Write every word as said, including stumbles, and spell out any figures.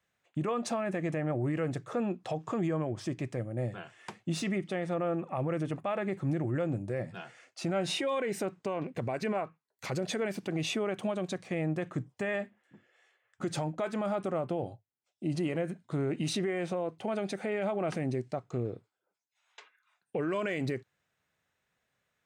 이런 차원이 되게 되면 오히려 이제 큰, 더 큰 위험이 올 수 있기 때문에 네. 이씨비 입장에서는 아무래도 좀 빠르게 금리를 올렸는데 네. 지난 시월에 있었던 그러니까 마지막 가장 최근에 있었던 게 시월의 통화정책회의인데 그때 그 전까지만 하더라도 이제 얘네 그 이씨비에서 통화정책 회의를 하고 나서 이제 딱 그 언론에 이제